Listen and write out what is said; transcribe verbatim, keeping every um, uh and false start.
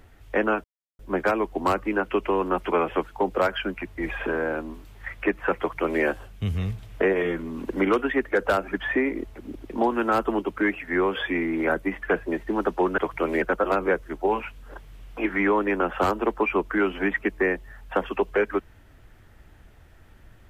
Ένα μεγάλο κομμάτι είναι αυτό των αυτοκαταστροφικών πράξεων και της, ε, και της αυτοκτονίας. Mm-hmm. Ε, μιλώντας για την κατάθλιψη, μόνο ένα άτομο το οποίο έχει βιώσει αντίστοιχα συναισθήματα μπορεί να αυτοκτονεί. Καταλάβει ακριβώς τι βιώνει ένας άνθρωπος ο οποίος βρίσκεται σε αυτό το πέπλο